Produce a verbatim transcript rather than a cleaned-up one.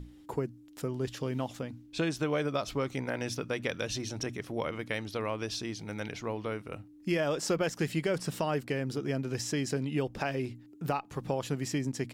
quid for literally nothing. So is the way that that's working then is that they get their season ticket for whatever games there are this season and then it's rolled over? Yeah, so basically if you go to five games at the end of this season, you'll pay that proportion of your season ticket